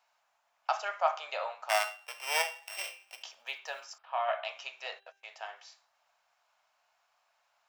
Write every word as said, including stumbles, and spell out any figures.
After parking their own car, the duo hit the victim's car and kicked it a few times.